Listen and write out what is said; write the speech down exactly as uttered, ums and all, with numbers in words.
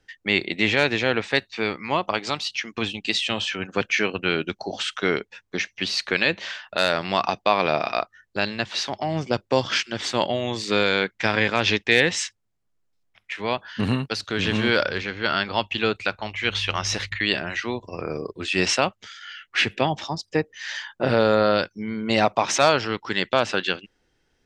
Mais déjà, déjà le fait, euh, moi, par exemple, si tu me poses une question sur une voiture de, de course que, que je puisse connaître, euh, moi, à part la, la neuf cent onze, la Porsche neuf cent onze euh, Carrera G T S, tu vois, Mhm. parce que j'ai vu, Mhm. j'ai vu un grand pilote la conduire sur un circuit un jour euh, aux U S A, je sais pas, en France peut-être. Euh, mais à part ça, je connais pas, ça veut dire.